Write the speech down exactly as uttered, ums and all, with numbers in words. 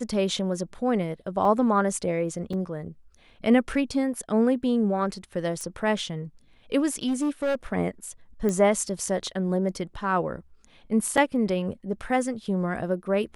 visitation was appointed of all the monasteries in England, and a pretense only being wanted for their suppression, it was easy for a prince, possessed of such unlimited power, in seconding the present humor of a great